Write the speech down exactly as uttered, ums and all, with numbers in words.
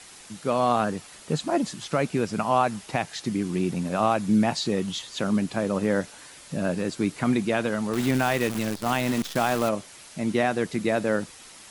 God. This might strike you as an odd text to be reading, an odd message, sermon title here, uh, as we come together and we're united, you know, Zion and Shiloh, and gather together